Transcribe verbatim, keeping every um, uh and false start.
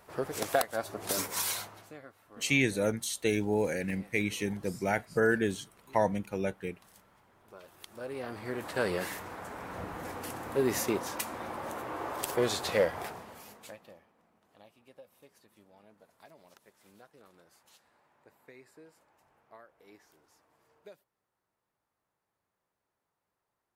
Perfect. In fact, that's what's there for. She is unstable and impatient. The blackbird is calm and collected. But, buddy, I'm here to tell you. Look at these seats. There's a tear. Right there. And I can get that fixed if you wanted, but I don't want to fix nothing on this. The faces are aces. The